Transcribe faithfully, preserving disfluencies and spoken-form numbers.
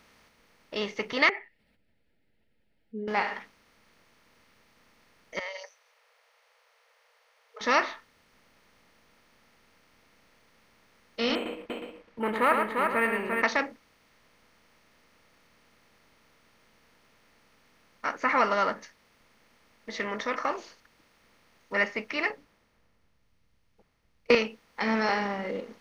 ايه، السكينة؟ لا. آه، منشار. ايه، منشار منشار الخشب. آه، صح ولا غلط؟ مش المنشار خالص، ولا السكينة؟ ايه، انا